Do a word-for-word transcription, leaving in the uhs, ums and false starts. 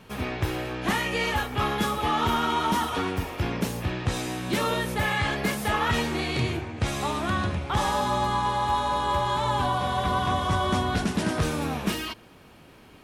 Hang it up on the wall. You will stand beside me on our own.